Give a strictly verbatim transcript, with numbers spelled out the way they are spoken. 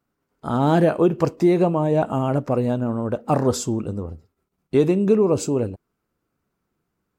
ആരാ ഒരു പ്രത്യേകമായ ആളെ പറയാനാണ് ഇവിടെ അർ റസൂൽ എന്ന് പറഞ്ഞത്. ഏതെങ്കിലും റസൂലല്ല.